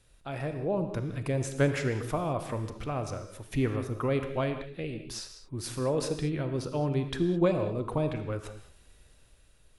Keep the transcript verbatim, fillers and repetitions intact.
I had warned them against venturing far from the plaza for fear of the great white apes, whose ferocity I was only too well acquainted with.